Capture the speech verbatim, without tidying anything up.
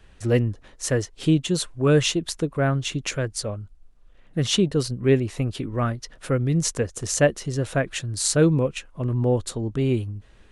Lynn says he just worships the ground she treads on, and she doesn't really think it right for a minster to set his affections so much on a mortal being.